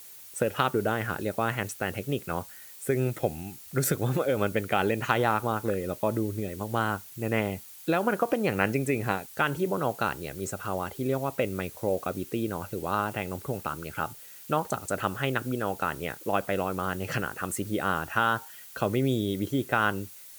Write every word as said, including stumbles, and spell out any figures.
เสิร์ชภาพดูได้ค่ะเรียกว่า handstand technique เนาะซึ่งผมรู้สึกว่าเออมันเป็นการเล่นท่ายากมากเลยแล้วก็ดูเหนื่อยมากๆแน่ๆแล้วมันก็เป็นอย่างนั้นจริงๆค่ะการที่บนอากาศเนี่ยมีสภาวะที่เรียกว่าเป็น microgravity เนาะหรือว่าแรงโน้มถ่วงต่ำเนี่ยครับนอกจากจะทำให้นักบินอวกาศเนี่ยลอยไปลอยมาในขณะทำ ซี พี อาร์ ถ้าเขาไม่มีวิธีการ